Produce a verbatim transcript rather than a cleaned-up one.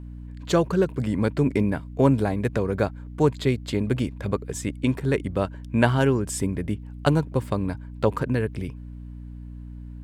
ꯆꯥꯎꯈꯠꯂꯛꯄꯒꯤ ꯃꯇꯨꯡ ꯏꯟꯅ ꯑꯣꯟꯂꯥꯏꯟꯗ ꯇꯧꯔꯒ ꯄꯣꯠ ꯆꯩ ꯆꯦꯟꯕꯒꯤ ꯊꯕꯛ ꯑꯁꯤ ꯏꯟꯈꯠꯂꯛꯏꯕ ꯅꯍꯥꯔꯣꯜꯁꯤꯡꯗꯗꯤ ꯑꯉꯛꯄ ꯐꯪꯅ ꯇꯧꯈꯠꯅꯔꯛꯂꯤ꯫